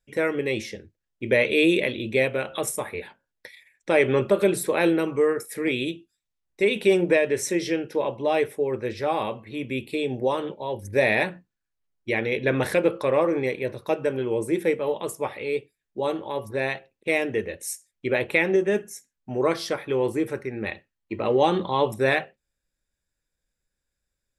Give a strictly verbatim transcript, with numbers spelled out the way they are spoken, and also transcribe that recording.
determination. يبقى A الإجابة الصحيحة. طيب ننتقل لسؤال number three. Taking the decision to apply for the job, he became one of the. يعني لما خد القرار إن يتقدم للوظيفة يبقى هو أصبح إيه؟ one of the candidates. يبقى candidate مرشح لوظيفة ما. يبقى one of the